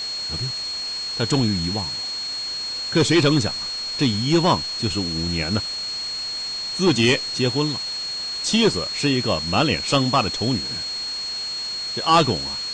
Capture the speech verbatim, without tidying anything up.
不对，他终于遗忘了。可谁成想啊，这一忘就是五年呢。自己结婚了，妻子是一个满脸伤疤的丑女人。这阿拱啊